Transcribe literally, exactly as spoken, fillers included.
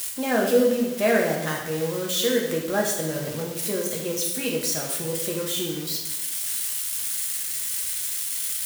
No, he will be very unhappy and will assuredly bless the moment when he feels that he has freed himself from the fatal shoes.